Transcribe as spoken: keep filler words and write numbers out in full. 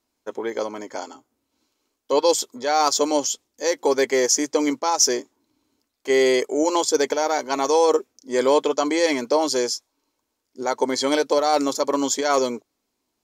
República Dominicana. Todos ya somos eco de que existe un impasse, que uno se declara ganador y el otro también. Entonces, la Comisión Electoral no se ha pronunciado en